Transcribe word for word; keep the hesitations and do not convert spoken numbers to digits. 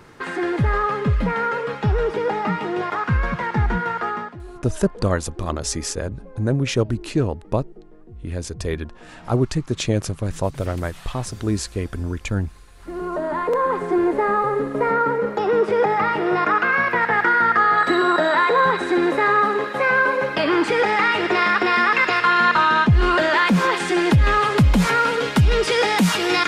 The Thipdar is upon us, he said, and then we shall be killed, but, he hesitated, I would take the chance if I thought that I might possibly escape and return.